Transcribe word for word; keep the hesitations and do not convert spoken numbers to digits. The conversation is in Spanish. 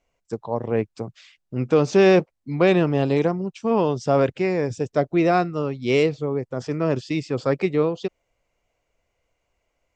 Correcto. Entonces, bueno, me alegra mucho saber que se está cuidando y eso, que está haciendo ejercicio. Sabes que yo